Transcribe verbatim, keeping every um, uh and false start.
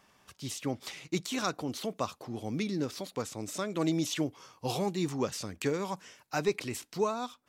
et qui raconte son parcours en mille neuf cent soixante-cinq dans l'émission Rendez-vous à cinq heures avec l'espoir